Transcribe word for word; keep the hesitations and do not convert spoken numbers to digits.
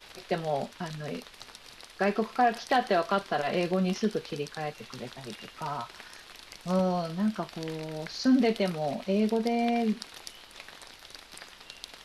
でもあの外国から来たって分かったら英語にすぐ切り替えてくれたりとか、うん、なんかこう住んでても英語で